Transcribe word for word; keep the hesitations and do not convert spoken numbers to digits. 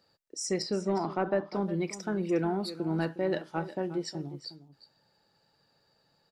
C'est ce vent rabattant d'une extrême violence que l'on appelle rafale descendante.